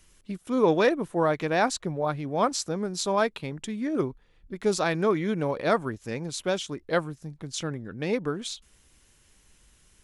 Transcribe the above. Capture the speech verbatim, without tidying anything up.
He flew away before I could ask him why he wants them, and so I came to you, because I know you know everything, especially everything concerning your neighbors."